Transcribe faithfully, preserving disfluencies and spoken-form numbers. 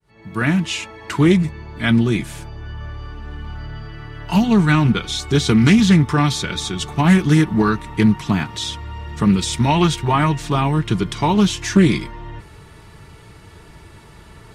branch, twig, and leaf. All around us, this amazing process is quietly at work in plants, from the smallest wildflower to the tallest tree.